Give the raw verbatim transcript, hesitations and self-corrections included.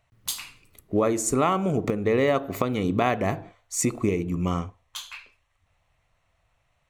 Waislamu hupendelea kufanya ibada siku ya Ijumaa.